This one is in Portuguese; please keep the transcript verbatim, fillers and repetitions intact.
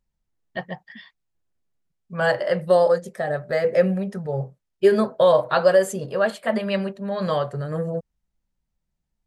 Mas é, volte, cara, é, é muito bom. Eu não, ó, agora assim, eu acho que academia é muito monótona, não vou.